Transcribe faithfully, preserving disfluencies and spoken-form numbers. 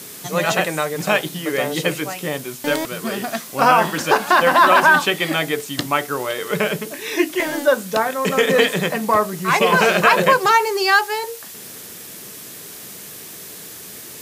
You like chicken nuggets? Not you, and yes, it's Candace, definitely. one hundred percent. They're frozen chicken nuggets you microwave. Candace, that's dino nuggets and barbecue sauce. I put, I put mine in the oven.